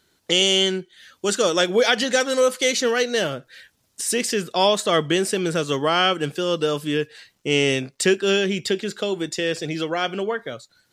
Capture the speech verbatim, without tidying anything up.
And what's going like? I just got the notification right now. Sixers All-Star Ben Simmons has arrived in Philadelphia and took a, he took his COVID test and he's arrived in the workhouse.